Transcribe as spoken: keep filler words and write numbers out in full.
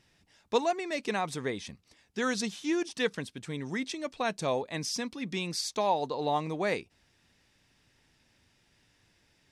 But let me make an observation. There is a huge difference between reaching a plateau and simply being stalled along the way.